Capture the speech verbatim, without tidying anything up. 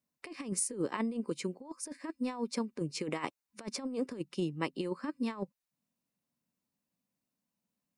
Cách hành xử an ninh của Trung Quốc rất khác nhau trong từng triều đại và trong những thời kỳ mạnh yếu khác nhau.